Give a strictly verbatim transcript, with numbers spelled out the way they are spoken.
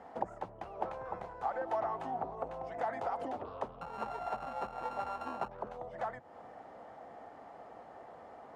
I dey for down too. She carry tattoo. She carry.